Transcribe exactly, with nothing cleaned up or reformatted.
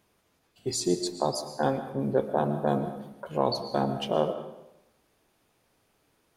He sits as an independent crossbencher.